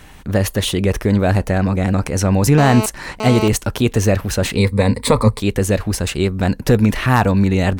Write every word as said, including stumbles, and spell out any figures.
veszteséget könyvelhet el magának ez a mozilánc. Egyrészt a kétezer-húszas évben, csak a kétezer-húszas évben több mint három milliárd